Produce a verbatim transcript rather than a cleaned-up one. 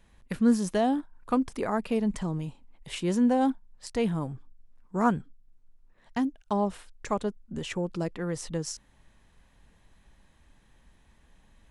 If Liz is there, come to the arcade and tell me. If she isn't there, stay home. Run!" And off trotted the short-legged Aristides.